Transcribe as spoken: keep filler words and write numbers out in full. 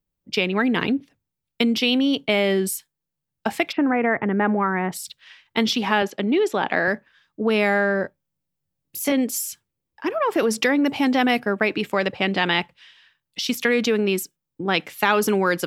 January ninth. And Jamie is a fiction writer and a memoirist. And she has a newsletter where since, I don't know if it was during the pandemic or right before the pandemic, she started doing these like thousand words